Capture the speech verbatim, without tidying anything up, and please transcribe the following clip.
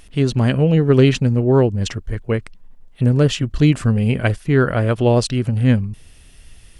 He is my only relation in the world, Mister Pickwick, and unless you plead for me, I fear I have lost even him."